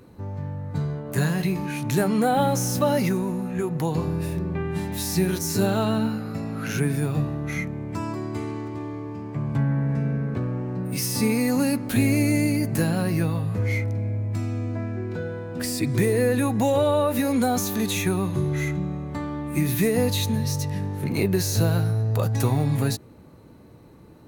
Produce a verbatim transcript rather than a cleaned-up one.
Даришь для нас свою любовь, в сердцах живешь, и силы придаешь, к себе любовью нас влечешь, и вечность в небеса потом возьмешь.